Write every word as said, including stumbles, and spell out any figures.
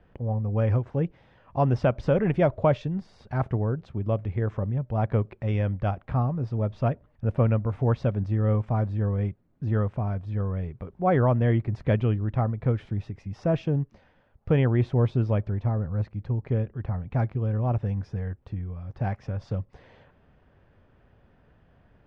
along the way, hopefully, on this episode. And if you have questions afterwards, we'd love to hear from you. black oak a m dot com is the website, and the phone number four seven zero, five zero eight, zero five zero eight. But while you're on there, you can schedule your Retirement Coach three sixty session. Plenty of resources like the Retirement Rescue Toolkit, Retirement Calculator, a lot of things there to, uh, to access. So